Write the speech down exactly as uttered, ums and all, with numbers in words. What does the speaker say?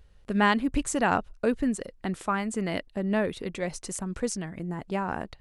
The man who picks it up opens it and finds in it a note addressed to some prisoner in that yard.